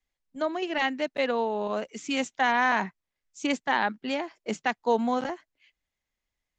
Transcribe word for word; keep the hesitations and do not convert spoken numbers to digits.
No muy grande, pero sí está, sí está amplia, está cómoda.